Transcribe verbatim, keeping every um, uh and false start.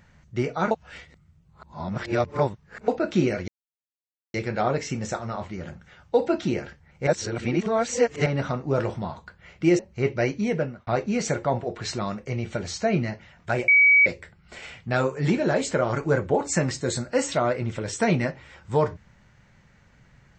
Die arm ja, op 'n keer, jy kan dadelik sien is 'n ander afdeling. Op 'n keer het hulle Filisteyne gaan oorlog maak. Die het by Eben Haeser kamp opgeslaan en die Filistyne by Afek. Nou, liewe luisteraar, oor botsings tussen Israel en die Filistyne word